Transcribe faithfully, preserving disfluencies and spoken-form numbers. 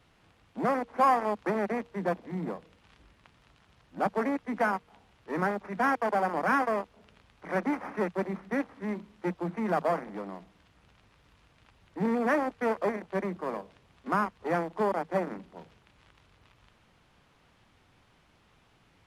non sono benedetti da Dio. La politica, emancipata dalla morale, tradisce quelli stessi che così la vogliono. Imminente è il pericolo, ma è ancora tempo.